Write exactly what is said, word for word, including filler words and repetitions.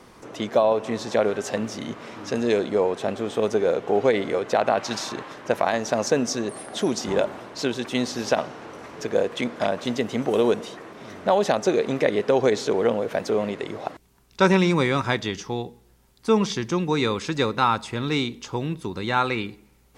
提高军事交流的层级，甚至有有传出说这个国会有加大支持，在法案上甚至触及了是不是军事上这个军呃军舰停泊的问题。那我想这个应该也都会是我认为反作用力的一环。赵天麟委员还指出，纵使中国有十九大权力重组的压力，